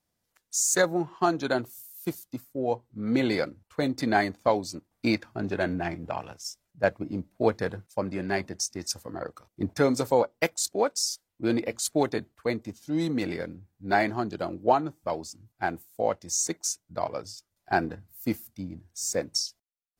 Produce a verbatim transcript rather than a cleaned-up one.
seven hundred fifty-four million twenty-nine thousand eight hundred nine dollars that we imported from the United States of America. In terms of our exports, we only exported twenty-three million nine hundred one thousand forty-six dollars and fifteen cents.